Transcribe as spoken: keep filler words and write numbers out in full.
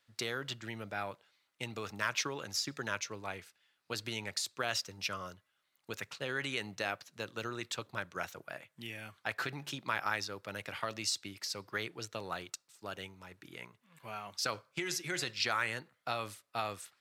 dared to dream about in both natural and supernatural life was being expressed in John with a clarity and depth that literally took my breath away. Yeah. I couldn't keep my eyes open. I could hardly speak. So great was the light flooding my being. Wow. So here's here's a giant of of